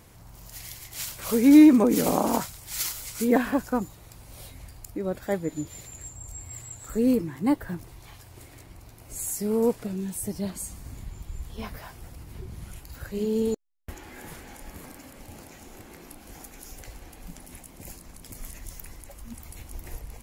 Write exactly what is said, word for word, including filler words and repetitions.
Prima, ja. Ja, komm. Übertreibe nicht. Prima, ne, komm. Super machst du das. Ja, komm. Prima.